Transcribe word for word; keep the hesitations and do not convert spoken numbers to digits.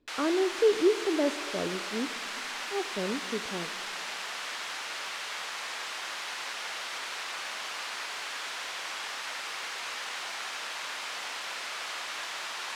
Honesty is the best policy, often he thought.